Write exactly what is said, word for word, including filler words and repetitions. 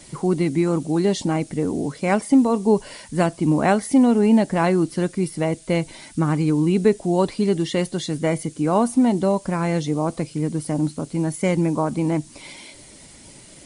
Hudi Bior guljaš najpre u Helsingborgu, zatim u Elsinoru i na kraju u crkvi Svete Marije u Libeku od hiljadu šessto šezdeset osme do kraja života hiljadu sedamsto sedme. godine.